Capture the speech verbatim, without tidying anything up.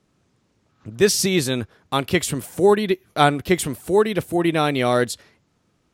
this season on kicks from forty to, on kicks from forty to forty-nine yards,